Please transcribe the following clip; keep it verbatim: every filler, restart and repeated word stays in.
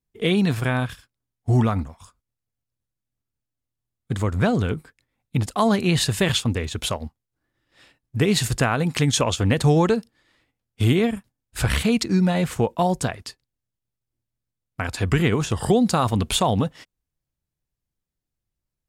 ene vraag, hoe lang nog? Het wordt wel leuk in het allereerste vers van deze psalm. Deze vertaling klinkt zoals we net hoorden: Heer, vergeet u mij voor altijd. Maar het Hebreeuws, de grondtaal van de psalmen,